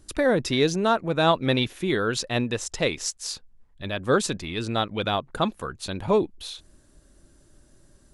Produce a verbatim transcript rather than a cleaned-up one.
Prosperity is not without many fears and distastes, and adversity is not without comforts and hopes.